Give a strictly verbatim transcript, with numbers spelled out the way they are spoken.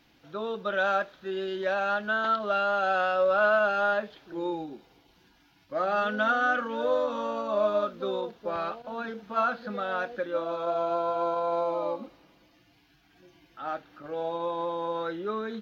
Добратия на лавочку, по народу, по, ой, посмотрю. Открою